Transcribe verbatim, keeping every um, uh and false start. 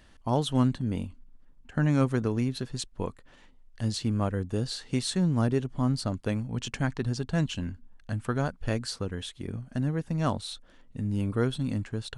All's one to me." Turning over the leaves of his book as he muttered this, he soon lighted upon something which attracted his attention, and forgot Peg Sliderskew and everything else in the engrossing interest